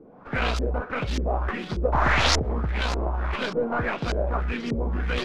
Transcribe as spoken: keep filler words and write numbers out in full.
Każdy tak prawdziwa i żeby na jasne każdy mi mówi, że